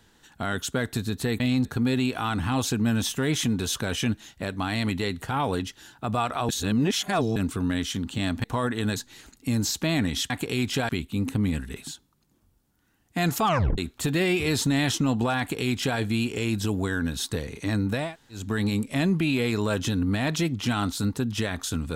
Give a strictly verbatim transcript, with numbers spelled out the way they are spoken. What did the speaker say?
are expected to take main Committee on House Administration discussion at Miami-Dade College about a health information campaign part in, in Spanish-H I V-speaking communities. And finally, today is National Black H I V AIDS Awareness Day, and that is bringing N B A legend Magic Johnson to Jacksonville.